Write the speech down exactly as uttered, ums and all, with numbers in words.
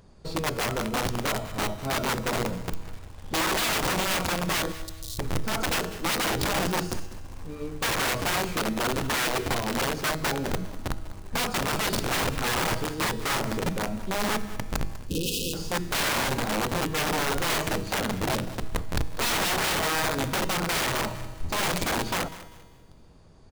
시간이 안 나십니다. 아, 다음번에는它这个如果像是嗯筛选的那个呃文山功能，那怎么会喜欢它？其实也非常简单，因为你是大脑的这个在选项里面，大脑呢你会看到在选项。